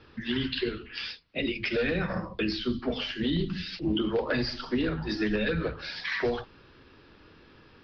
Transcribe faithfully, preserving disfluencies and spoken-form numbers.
publique, elle est claire, elle se poursuit. Nous devons instruire des élèves pour